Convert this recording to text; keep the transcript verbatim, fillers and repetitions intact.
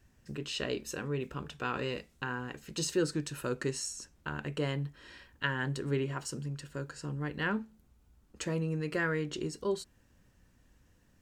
in good shape. So I'm really pumped about it. Uh, it just feels good to focus uh, again and really have something to focus on right now. Training in the garage is also